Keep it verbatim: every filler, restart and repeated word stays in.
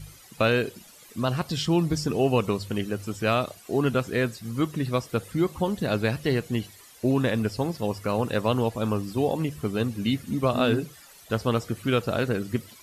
Weil man hatte schon ein bisschen Overdose, finde ich, letztes Jahr, ohne dass er jetzt wirklich was dafür konnte. Also er hat ja jetzt nicht ohne Ende Songs rausgehauen, er war nur auf einmal so omnipräsent, lief überall, mhm. dass man das Gefühl hatte, Alter, es gibt